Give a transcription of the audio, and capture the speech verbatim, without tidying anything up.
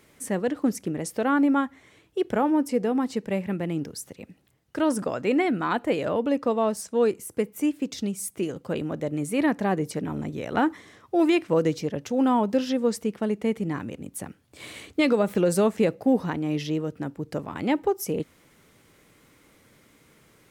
sa vrhunskim restoranima i promocije domaće prehrambene industrije. Kroz godine Mate je oblikovao svoj specifični stil koji modernizira tradicionalna jela, uvijek vodeći računa o održivosti i kvaliteti namirnica. Njegova filozofija kuhanja i životna putovanja podsjeća